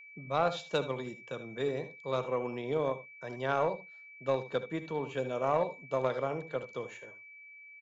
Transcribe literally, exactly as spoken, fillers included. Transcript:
Va establir també la reunió anyal del capítol general de la Gran Cartoixa.